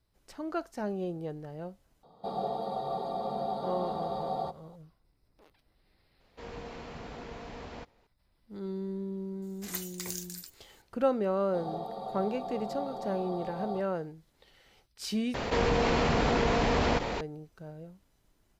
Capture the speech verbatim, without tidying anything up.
청각장애인이었나요? 어, 어, 어, 어. 음, 음. 그러면 관객들이 청각장애인이라 하면 지... 그러니까요.